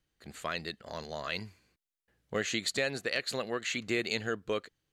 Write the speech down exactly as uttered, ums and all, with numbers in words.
can find it online, where she extends the excellent work she did in her book,